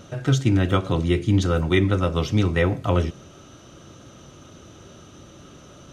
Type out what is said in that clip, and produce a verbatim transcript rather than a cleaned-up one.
L'acte es tindrà lloc el dia quinze de novembre de dos mil deu a l'Ajuntament.